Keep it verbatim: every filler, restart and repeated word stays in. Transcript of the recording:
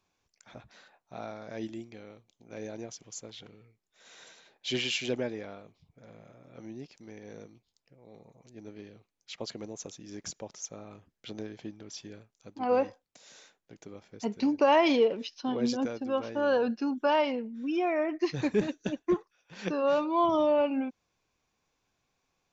à, à Ealing euh, l'année dernière, c'est pour ça que je, je, je suis jamais allé à, à- à Munich, mais euh, on- il y en avait. euh, Je pense que maintenant ça, ils exportent ça. J'en avais fait une aussi à, à Ah Dubaï, ouais? À l'Oktoberfest. et- Dubaï? euh, Putain, Ouais, une j'étais à Dubaï. Oktoberfest à et- Dubaï, weird! C'est vraiment euh, le